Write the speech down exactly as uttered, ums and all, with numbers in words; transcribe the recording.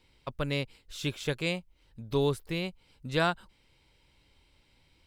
अपने शिक्षकें, दोस्तें जां